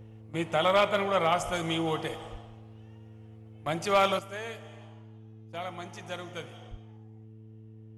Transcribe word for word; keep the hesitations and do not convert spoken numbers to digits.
మీ తలరాతను కూడా రాస్తుంది మీ ఓటే. మంచి వాళ్ళు వస్తే చాలా మంచి జరుగుతుంది.